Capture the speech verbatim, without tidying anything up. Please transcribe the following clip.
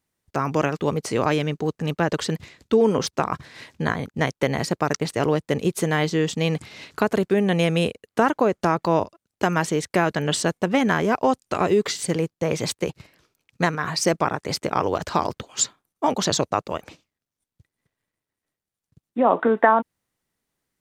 Borrell tuomitsi jo aiemmin Putinin päätöksen tunnustaa näiden separatistialueiden itsenäisyys, niin Katri Pynnöniemi, tarkoittaako tämä siis käytännössä, että Venäjä ottaa yksiselitteisesti nämä separatistialueet haltuunsa? Onko se sotatoimi? Joo, kyllä tämä on